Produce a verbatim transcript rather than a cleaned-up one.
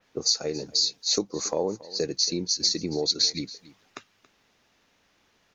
of silence, so profound that it seems the city was asleep.